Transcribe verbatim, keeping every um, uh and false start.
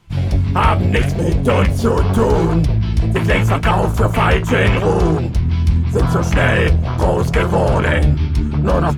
haben nichts mit uns zu tun, sind längst verkauft für falschen Ruhm, sind so schnell groß geworden, nur noch